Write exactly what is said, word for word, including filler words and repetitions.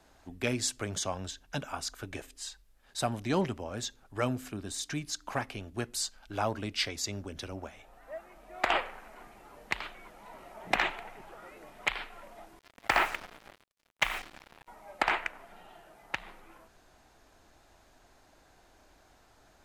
who gay spring songs and ask for gifts. Some of the older boys roam through the streets, cracking whips, loudly chasing winter away.